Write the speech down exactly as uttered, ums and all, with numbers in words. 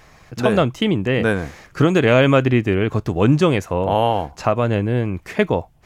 처음 네. 나온 팀인데 네네. 그런데 레알 마드리드를 그것도 원정에서 어. 잡아내는 쾌거.